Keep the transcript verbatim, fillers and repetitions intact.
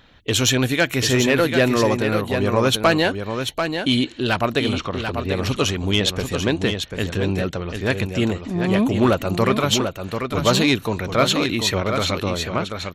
Eso significa que ese Eso dinero ya no lo va a tener el gobierno de España, gobierno de España y la parte que nos corresponde a nosotros, y muy especialmente, muy especialmente el tren de alta velocidad que tiene y acumula tanto retraso, pues va a seguir con retraso y se va a retrasar todavía más.